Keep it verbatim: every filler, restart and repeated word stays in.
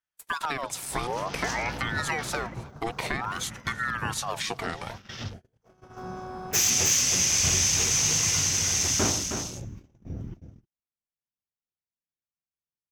It's free. There is also a playlist in the universe of Chicago.